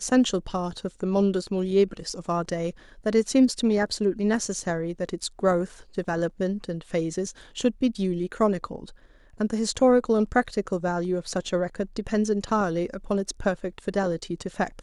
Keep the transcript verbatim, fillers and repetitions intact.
essential part of the mundus muliebris of our day that it seems to me absolutely necessary that its growth, development, and phases should be duly chronicled, and the historical and practical value of such a record depends entirely upon its perfect fidelity to fact.